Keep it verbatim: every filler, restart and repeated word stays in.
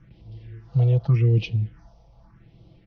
Мне тоже очень.